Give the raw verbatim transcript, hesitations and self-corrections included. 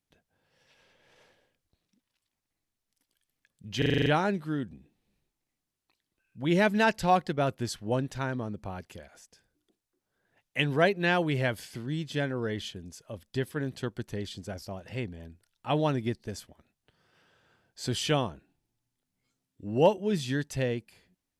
Jon Gruden. We have not talked about this one time on the podcast. And right now we have three generations of different interpretations. I thought, hey, man, I want to get this one. So, Sean, what was your take